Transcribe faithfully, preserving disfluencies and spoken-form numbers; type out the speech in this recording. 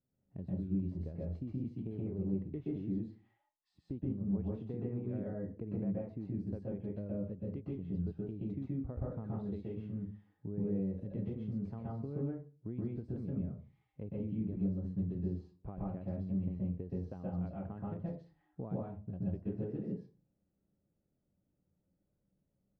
as we discuss T C K-related issues. Speaking of which, today we are getting back to the subject of addictions with a two-part conversation with addictions counselor Reese Basimio. If you begin listening to this podcast and you think this sounds out of context, why? That's because it is.